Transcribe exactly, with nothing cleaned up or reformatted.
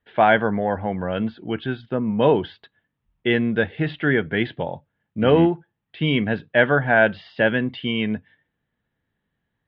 five or more home runs, which is the most in the history of baseball. No mm-hmm. team has ever had seventeen